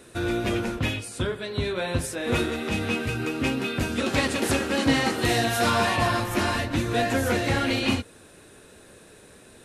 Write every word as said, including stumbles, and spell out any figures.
Surfing U S A. You'll catch him surfing at Inside, outside, Ventura County.